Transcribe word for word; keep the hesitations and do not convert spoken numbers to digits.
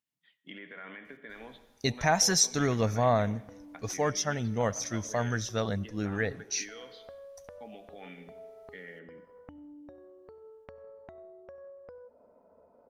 It passes through Lavon before turning north through Farmersville and Blue Ridge.